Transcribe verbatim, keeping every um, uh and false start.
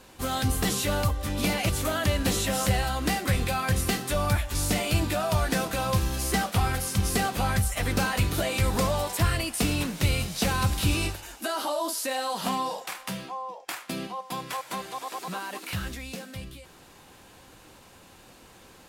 Runs the show, yeah, it's running the show. Cell membrane guards the door, saying go or no go. Cell parts, cell parts, everybody play a role. Tiny team, big job, keep the whole cell whole. Mitochondria make it.